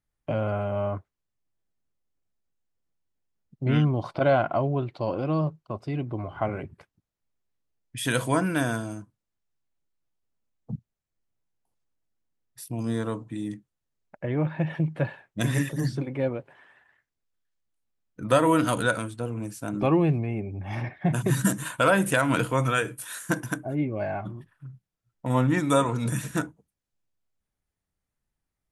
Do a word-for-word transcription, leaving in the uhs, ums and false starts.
آه مين مم. مخترع أول طائرة تطير بمحرك؟ مش الإخوان آه، اسمهم إيه يا ربي؟ أيوه أنت كده جبت نص الإجابة. داروين أو لا، مش داروين، استنى. داروين مين؟ رايت يا عم، الإخوان رايت. أيوه يا عم. أمال مين داروين ده؟